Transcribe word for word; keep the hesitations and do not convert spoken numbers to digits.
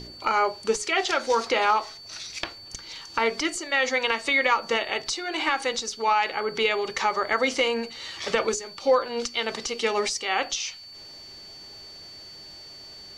uh, the sketch I've worked out, I did some measuring and I figured out that at two and a half inches wide I would be able to cover everything that was important in a particular sketch.